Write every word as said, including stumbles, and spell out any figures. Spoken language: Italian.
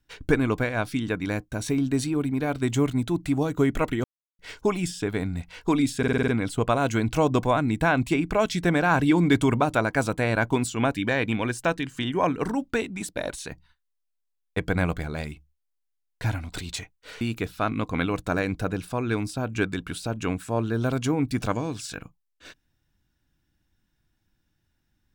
Penelopea, figlia diletta, se il desio rimirar dei giorni tutti vuoi coi propri occhi. Ulisse venne, Ulisse nel suo palagio entrò dopo anni tanti, e i proci temerari, onde turbata la casa Tera, consumati i beni, molestato il figliuol, ruppe e disperse. E Penelope a lei: cara nutrice, i che fanno come lor talenta, del folle un saggio e del più saggio un folle, la ragion ti travolsero.